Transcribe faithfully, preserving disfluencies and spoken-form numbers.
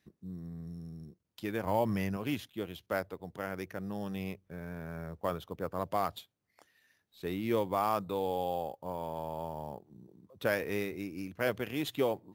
mh, chiederò meno rischio rispetto a comprare dei cannoni eh, quando è scoppiata la pace. Se io vado, oh, cioè eh, il premio per rischio